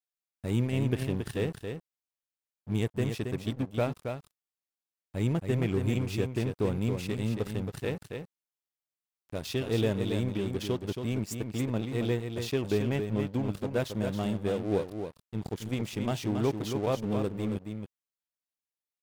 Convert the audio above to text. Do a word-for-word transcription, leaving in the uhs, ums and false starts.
האם אין בכם חטא? מי אתם שתגידו כך? האם אתם אלוהים שאתם טוענים שאין בכם חטא? כאשר אלה המלאים ברגשות דתיים מסתכלים על אלה אשר באמת נולדו מחדש מהמים והרוח, הם חושבים שמשהו לא קשורה בנולדים.